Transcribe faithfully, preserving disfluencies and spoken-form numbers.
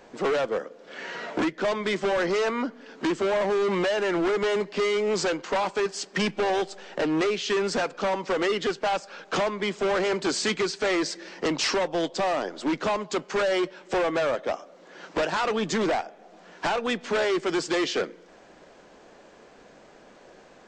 forever. We come before him, before whom men and women, kings and prophets, peoples and nations have come from ages past, come before him to seek his face in troubled times. We come to pray for America. But how do we do that? How do we pray for this nation?